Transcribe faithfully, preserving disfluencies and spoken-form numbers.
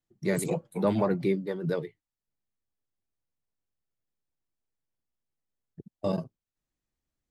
يعني دمر الجيم جامد أوي. اه